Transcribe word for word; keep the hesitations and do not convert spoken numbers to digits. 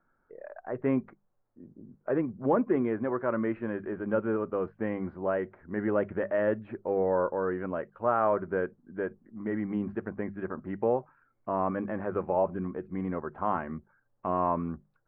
I think I think one thing is network automation is, is another of those things, like maybe like the edge or or even like cloud that that maybe means different things to different people, um, and, and has evolved in its meaning over time. Um,